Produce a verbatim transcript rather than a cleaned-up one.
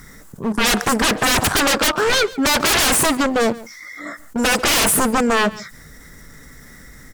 बहुत ही घटिया था। मेरे को मेरे को ऐसे भी नहीं मेरे को ऐसे भी नहीं